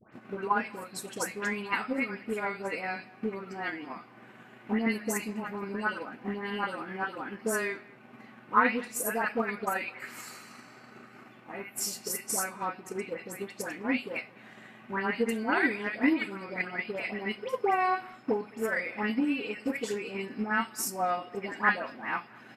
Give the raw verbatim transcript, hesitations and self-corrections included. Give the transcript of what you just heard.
the light was, which was draining out here and feed everybody air, he wasn't there anymore. And then the same thing happened with another one, and then another one, another one. So I just, at that point, was like, it's just, it's so hard to believe this, they just don't make it. When I didn't know, like, any of them were going to make it, and then Peter pulled through, and he is literally in Mouth's world, is an adult now.